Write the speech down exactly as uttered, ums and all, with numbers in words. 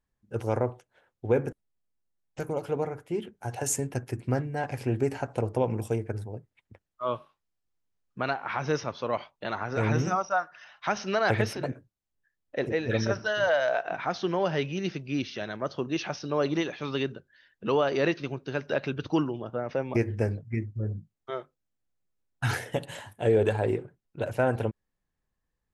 اتغربت وبقيت بتاكل اكل بره كتير، هتحس ان انت بتتمنى اكل البيت حتى لو طبق ملوخيه كان صغير. اه، ما انا حاسسها بصراحه، يعني حاسس حاسسها فاهمني؟ مثلا، حاسس ان انا لكن احس ال... فعلا ال- الاحساس لما ده، حاسه ان هو هيجي لي في الجيش، يعني لما ادخل الجيش حاسس ان هو هيجي لي الاحساس ده جدا، اللي هو يا ريتني كنت اكلت اكل البيت كله، ما فاهم فاهم. جدا جدا. اه. ايوه دي حقيقه. لا فعلا انت